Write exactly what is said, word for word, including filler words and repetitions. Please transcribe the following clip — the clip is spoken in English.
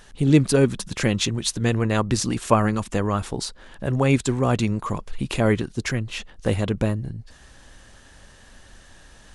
He limped over to the trench in which the men were now busily firing off their rifles, and waved a riding crop he carried at the trench they had abandoned.